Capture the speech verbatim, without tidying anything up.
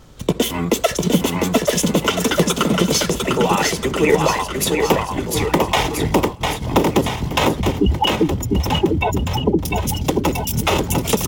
Legalize nuclear bombs. Nuclear bombs. Nuclear bombs.